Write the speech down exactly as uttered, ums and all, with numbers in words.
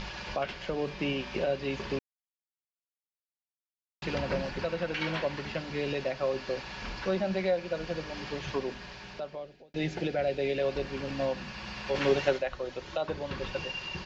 পার্শ্ববর্তী যে স্কুল ছিল মোটামুটি তাদের সাথে বিভিন্ন কম্পিটিশন গেলে দেখা হইতো। তো ওইখান থেকে আর কি তাদের সাথে বন্ধুত্ব শুরু। তারপর ওদের স্কুলে বেড়াইতে গেলে ওদের বিভিন্ন বন্ধুদের সাথে দেখা হইতো, তাদের বন্ধুদের সাথে